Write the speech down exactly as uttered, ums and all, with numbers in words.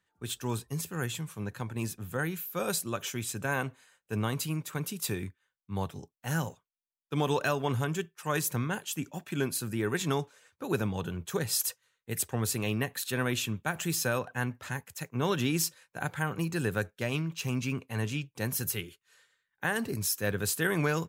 which draws inspiration from the company's very first luxury sedan, the nineteen twenty-two Model L. The Model L one hundred tries to match the opulence of the original, but with a modern twist. It's promising a next-generation battery cell and pack technologies that apparently deliver game-changing energy density. And instead of a steering wheel,